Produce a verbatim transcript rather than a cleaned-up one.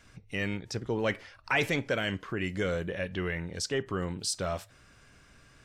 in typical, like, I think that I'm pretty good at doing escape room stuff.